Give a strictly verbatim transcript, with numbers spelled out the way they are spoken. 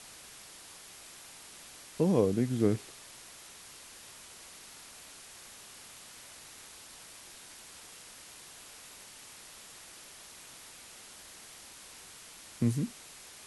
Aa, ne güzel. Hı hı.